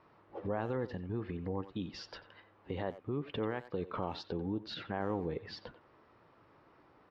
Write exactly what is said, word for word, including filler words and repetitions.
Rather than moving northeast, they had moved directly across the wood's narrow waist.